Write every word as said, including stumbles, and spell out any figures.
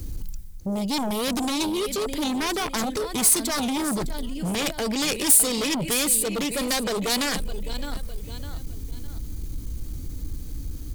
मिगी मेद नहीं ही जे फिल्मा दा अंत इस चाल्ली होग। मैं अगले हिस्से लेई बेसब्री कन्नै बलगा ना।